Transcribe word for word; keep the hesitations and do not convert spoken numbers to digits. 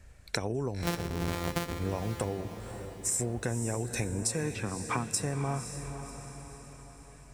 九龍塘元朗道附近有停車場泊車嗎？